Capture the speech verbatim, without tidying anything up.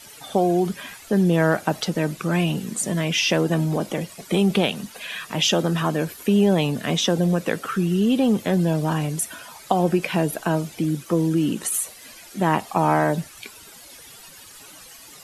hold the mirror up to their brains and I show them what they're thinking. I show them how they're feeling. I show them what they're creating in their lives, all because of the beliefs that are